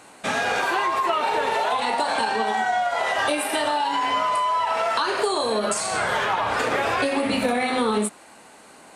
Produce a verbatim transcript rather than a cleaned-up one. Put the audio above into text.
I got that one. Is that uh, I thought it would be very nice